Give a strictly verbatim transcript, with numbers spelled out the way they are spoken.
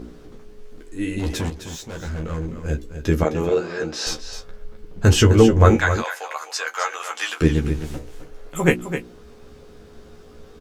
I interview snakker han om, at det var noget, hans, hans psykolog mange gange opfordrede ham til at gøre noget for lille Benjamin. Okay, okay.